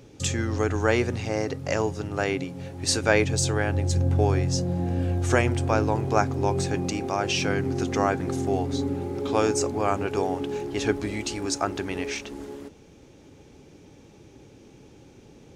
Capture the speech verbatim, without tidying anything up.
too rode a raven-haired elven lady who surveyed her surroundings with poise. Framed by long black locks, her deep eyes shone with a driving force. Her clothes were unadorned, yet her beauty was undiminished.